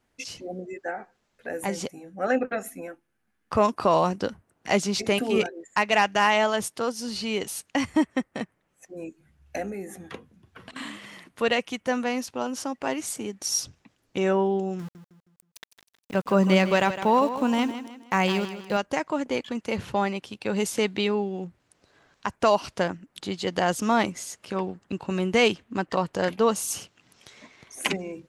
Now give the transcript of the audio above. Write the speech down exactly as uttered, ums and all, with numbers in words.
Vamos lhe dar presentinho. Uma lembrancinha. Concordo. A gente e tem tu, que Larissa? Agradar elas todos os dias. Sim, é mesmo. Por aqui também os planos são parecidos. Eu, eu acordei agora há pouco, né? Aí eu, eu até acordei com o interfone aqui, que eu recebi o, a torta de Dia das Mães, que eu encomendei, uma torta doce. Sim.